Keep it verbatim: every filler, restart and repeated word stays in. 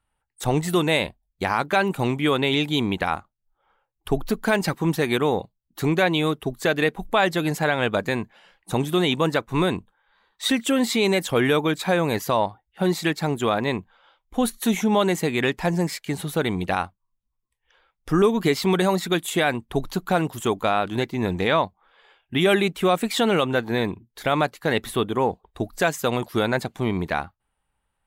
정지돈의 야간 경비원의 일기입니다. 독특한 작품 세계로 등단 이후 독자들의 폭발적인 사랑을 받은 정지돈의 이번 작품은 실존 시인의 전력을 차용해서 현실을 창조하는 포스트 휴먼의 세계를 탄생시킨 소설입니다. 블로그 게시물의 형식을 취한 독특한 구조가 눈에 띄는데요. 리얼리티와 픽션을 넘나드는 드라마틱한 에피소드로 독자성을 구현한 작품입니다.